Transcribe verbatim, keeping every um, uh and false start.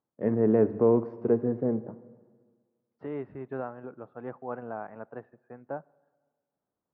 En el Xbox trescientos sesenta. Sí, sí, yo también lo, lo solía jugar en la, en la trescientos sesenta.